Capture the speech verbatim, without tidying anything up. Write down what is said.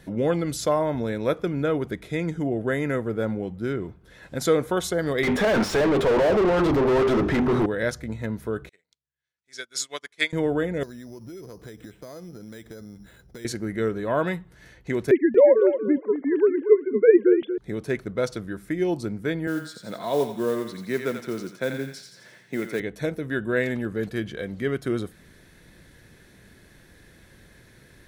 Warn them solemnly and let them know what the king who will reign over them will do. And so in First Samuel eight ten, Samuel told all the words of the Lord to the people who were asking him for a king. He said, this is what the king who will reign over you will do. He'll take your sons and make them basically go to the army. He will take your daughters. He will take the best of your fields and vineyards and olive groves and give them to his attendants. He would take a tenth of your grain and your vintage and give it to his